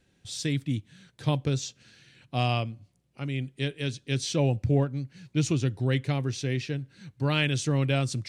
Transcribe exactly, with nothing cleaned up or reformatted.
safety compass. Um, I mean, it, it's, it's so important. This was a great conversation. Brian has thrown down some